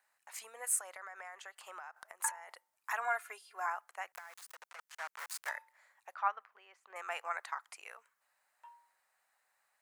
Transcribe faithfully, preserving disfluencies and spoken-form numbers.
A few minutes later, my manager came up and said, "I don't want to freak you out, but that guy just took a picture of your skirt. I called the police and they might want to talk to you."